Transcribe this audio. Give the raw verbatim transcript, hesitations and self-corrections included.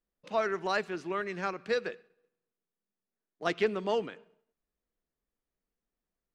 Part of life is learning how to pivot, like in the moment.